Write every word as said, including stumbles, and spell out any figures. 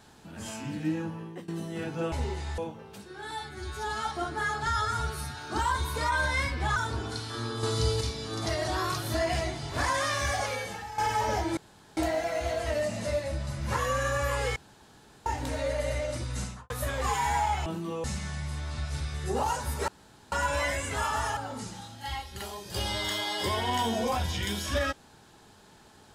I see them near the top of my lungs. What's going on? And I say, hey, hey, hey, hey, hey, hey. What's going on? Oh, what you said.